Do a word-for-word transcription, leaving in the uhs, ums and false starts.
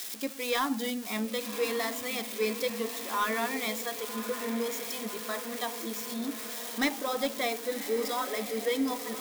Okay, Priya, doing M Tech twelve as at Welltech R R and S R Technical University in the Department of E C E. My project title goes on like design of an